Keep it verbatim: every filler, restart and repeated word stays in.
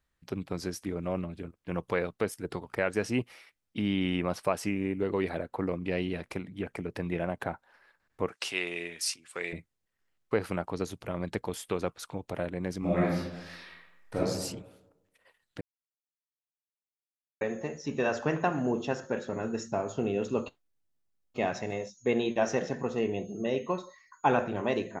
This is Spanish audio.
Entonces digo, no, no, yo, yo no puedo, pues le tocó quedarse así y más fácil luego viajar a Colombia y a que, y a que lo atendieran acá, porque sí fue pues una cosa supremamente costosa pues como para él en ese momento. Entonces sí, Si te das cuenta, muchas personas de Estados Unidos lo que hacen es venir a hacerse procedimientos médicos a Latinoamérica.